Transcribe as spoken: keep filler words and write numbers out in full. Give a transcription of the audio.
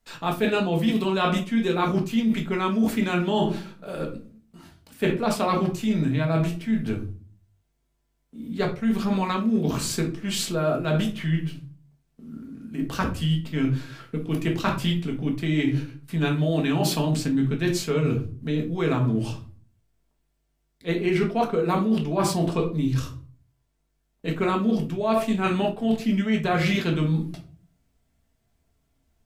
à finalement vivre dans l'habitude et la routine, puis que l'amour finalement euh, fait place à la routine et à l'habitude. Il n'y a plus vraiment l'amour, c'est plus l'habitude, la, les pratiques, le côté pratique, le côté finalement on est ensemble, c'est mieux que d'être seul. Mais où est l'amour? et, et je crois que l'amour doit s'entretenir. Et que l'amour doit finalement continuer d'agir et de